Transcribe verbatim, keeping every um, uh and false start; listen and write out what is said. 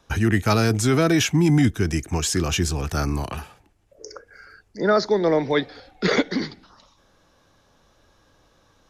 Jurikala edzővel, és mi működik most Szilasi Zoltánnal? Én azt gondolom, hogy